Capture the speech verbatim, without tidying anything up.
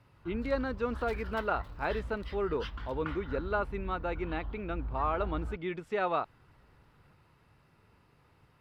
Indiana Jones ಆಗಿದ್ನಲ್ಲ Harrison Ford, ಅವಂದು ಎಲ್ಲಾ ಸಿನಿಮಾದಾಗಿನ acting ನಂಗೆ ಭಾಳ ಮನಸ್ಸಿಗೆ ಹಿಡಿಸ್ಯಾವ.